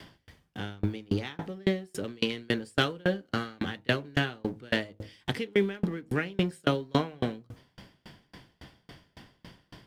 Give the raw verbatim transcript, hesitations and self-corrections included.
um, Minneapolis, or in Minnesota. Um, I don't know, but I couldn't remember it raining so long.